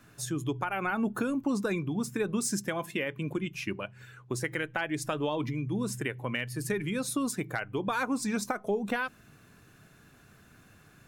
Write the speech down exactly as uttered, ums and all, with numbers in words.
do Paraná no campus da indústria do Sistema Fiep em Curitiba. O secretário estadual de Indústria, Comércio e Serviços, Ricardo Barros, destacou que a